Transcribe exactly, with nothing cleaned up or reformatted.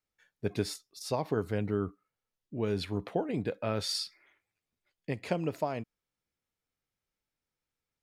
that this software vendor was reporting to us, and come to find